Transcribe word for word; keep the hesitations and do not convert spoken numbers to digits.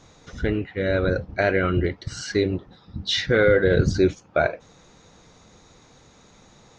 The gravel around it seemed charred as if by